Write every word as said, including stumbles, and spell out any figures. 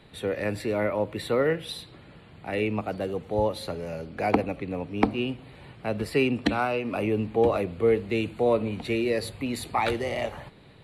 Sir N C R officers ay makadago po sa gaganapin na meeting. At the same time, ayun po ay birthday po ni J S P Spider.